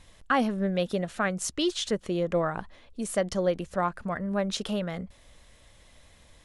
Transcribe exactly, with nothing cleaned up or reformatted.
"I have been making a fine speech to Theodora," he said to Lady Throckmorton when she came in.